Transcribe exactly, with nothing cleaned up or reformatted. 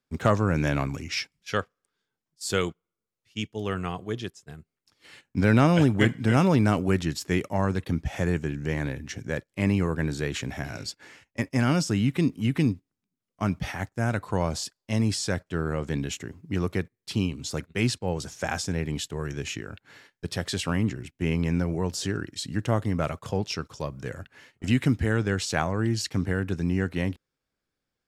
uncover and then unleash. Sure. So people are not widgets then. They're not only they're not only not widgets, they are the competitive advantage that any organization has. And, and honestly, you can you can unpack that across any sector of industry. You look at teams like baseball was a fascinating story this year. The Texas Rangers being in the World Series. You're talking about a culture club there. If you compare their salaries compared to the New York Yankees,